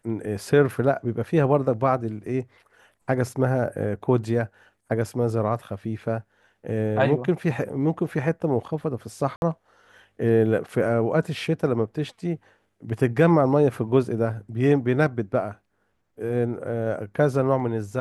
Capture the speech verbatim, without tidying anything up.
ن- سيرف، لا بيبقى فيها برضك بعض الايه، حاجه اسمها آه، كوديا، حاجه اسمها زراعات خفيفه. آه، ايوه. ممكن في ح- ممكن في حته منخفضه في الصحراء. آه، لا، في اوقات الشتاء لما بتشتي بتتجمع الميه في الجزء ده، بي- بينبت بقى آه، آه، كذا نوع من الزرع.